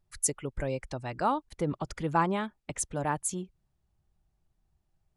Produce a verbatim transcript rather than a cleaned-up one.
cyklu projektowego, w tym odkrywania, eksploracji,